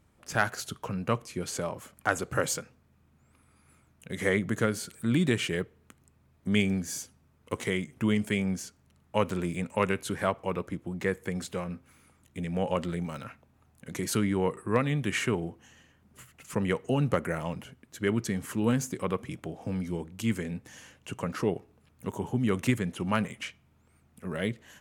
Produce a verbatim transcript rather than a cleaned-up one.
tasked to conduct yourself as a person. Okay, because leadership means, okay, doing things orderly in order to help other people get things done in a more orderly manner. Okay, so you're running the show f- from your own background to be able to influence the other people whom you're given to control, or whom you're given to manage. All right,